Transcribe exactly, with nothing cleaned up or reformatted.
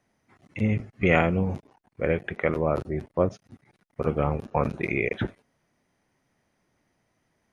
A piano practical was the first program on the air.